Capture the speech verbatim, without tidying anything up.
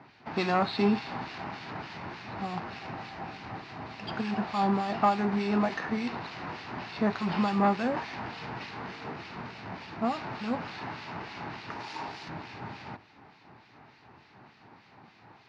You know, see? So, just going to define my artery and my creed. Here comes my mother. Oh, nope.